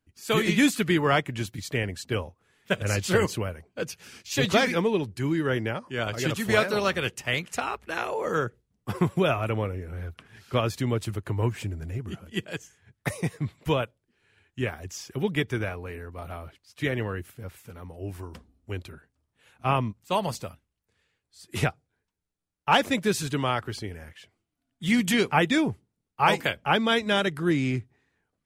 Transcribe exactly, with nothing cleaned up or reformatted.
So it, you, it used to be where I could just be standing still. That's and I'd true. start sweating. That's, should you be, I'm a little dewy right now. Yeah. I should you be out there like in a tank top now, or? Well, I don't want to you know, have, cause too much of a commotion in the neighborhood. Yes. But, yeah, it's we'll get to that later about how it's January fifth and I'm over winter. Um, it's almost done. Yeah. I think this is democracy in action. You do? I do. I, okay. I might not agree